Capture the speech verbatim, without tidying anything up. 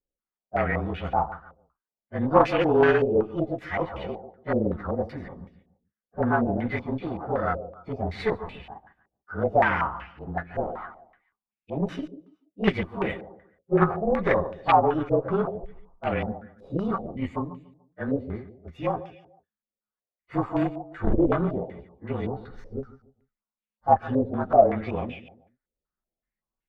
当我意识到，本座手里有一只财头，正投的智人，看到你们这群巨客就想试探试探，阁下你们的魄量、人气，一指夫人，那忽就化为一条黑虎，二人骑虎御风，当时不交之。夫妇处于良久，若有所思。他听从了道人之言，